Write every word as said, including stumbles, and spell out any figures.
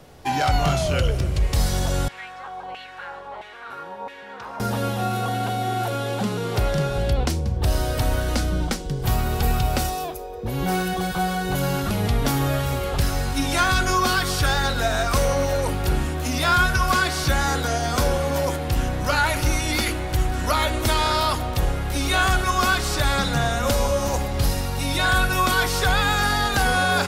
ìyanu á ṣẹlẹ̀.